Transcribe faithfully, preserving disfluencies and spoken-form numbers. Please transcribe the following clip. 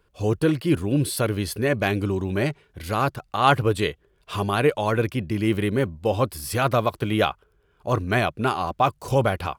Hotel کی room service نے بنگلورو میں رات آٹھ بجے ہمارے آرڈر کی ڈیلیوری میں بہت زیادہ وقت لیا اور میں اپنا آپا کھو بیٹھا۔